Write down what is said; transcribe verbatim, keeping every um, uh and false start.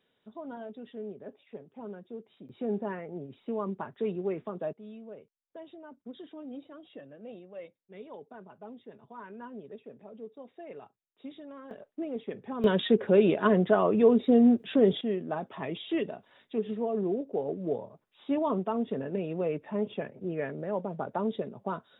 然后呢，就是你的选票呢，就体现在你希望把这一位放在第一位。但是呢，不是说你想选的那一位没有办法当选的话，那你的选票就作废了。其实呢，那个选票呢是可以按照优先顺序来排序的。就是说，如果我希望当选的那一位参选议员没有办法当选的话，